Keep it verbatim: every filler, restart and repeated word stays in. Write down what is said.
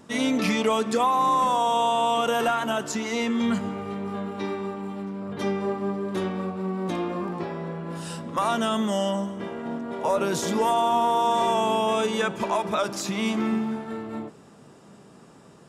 girodar لعنتیم منم و آرزوهای پاپتیم